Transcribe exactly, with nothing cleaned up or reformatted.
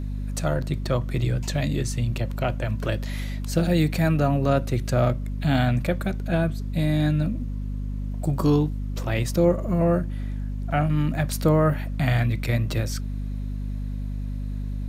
entire TikTok video trend using CapCut template. So you can download TikTok and CapCut apps in Google Play Store or um, App Store, and you can just